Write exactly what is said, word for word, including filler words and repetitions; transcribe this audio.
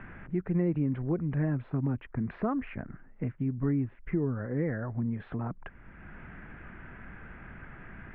You Canadians wouldn't have so much consumption if you breathed purer air when you slept.